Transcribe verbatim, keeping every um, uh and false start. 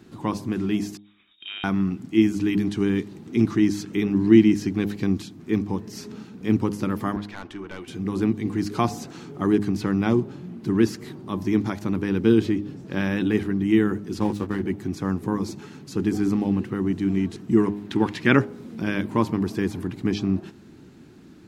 across the Middle East um, is leading to an increase in really significant inputs, inputs that our farmers can't do without. And those in- increased costs are a real concern now. The risk of the impact on availability uh, later in the year is also a very big concern for us. So this is a moment where we do need Europe to work together uh, across member states and for the Commission